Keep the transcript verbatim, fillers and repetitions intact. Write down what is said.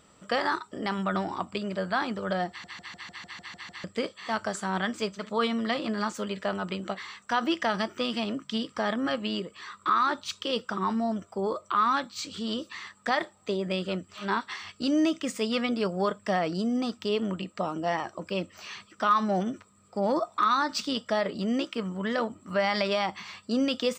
தான் நம்பணும் அப்படிங்கிறது தான் இதோட தாக்கா சாரன்ஸ். இந்த போயம்ல என்னெல்லாம் சொல்லியிருக்காங்க அப்படின்னு பா कवि कहते हैं कि कर्मवीर आज के कामों को आज ही कर தேதை இன்னைக்கு செய்ய வேண்டிய ஒர்க்கை இன்னைக்கே முடிப்பாங்க. ஓகே, காமம் கோ ஆஜ் ஹி கர் இன்னைக்கு உள்ள வேலையை இன்னைக்கே